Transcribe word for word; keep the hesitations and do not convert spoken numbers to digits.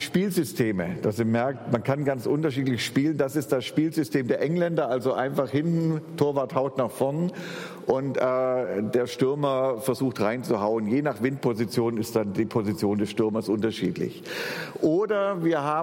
Spielsysteme, dass ihr merkt, man kann ganz unterschiedlich spielen. Das ist das Spielsystem der Engländer, also einfach hinten, Torwart haut nach vorn und äh, der Stürmer versucht reinzuhauen. Je nach Windposition ist dann die Position des Stürmers unterschiedlich. Oder wir haben